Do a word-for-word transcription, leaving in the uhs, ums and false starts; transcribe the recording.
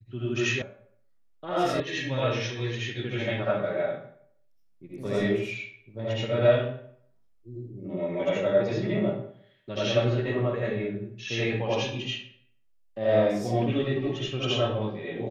tudo chega. Ah, sim, deixa-me mudar as coisas que depois vem estar a pagar. E depois vais pagar, não vais pagar coisa nenhuma. Nós estamos a ter uma matéria cheia de post-its, com tudo aquilo que as pessoas estavam a ver.